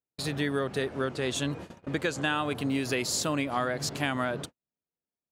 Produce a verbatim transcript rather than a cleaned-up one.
sixty degree rota rotation, because now we can use a Sony R X camera